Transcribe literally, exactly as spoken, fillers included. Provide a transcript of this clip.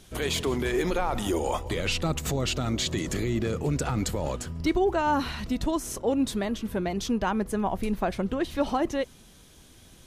Sprechstunde im Radio. Der Stadtvorstand steht Rede und Antwort. Die Buga, die T U S und Menschen für Menschen. Damit sind wir auf jeden Fall schon durch für heute.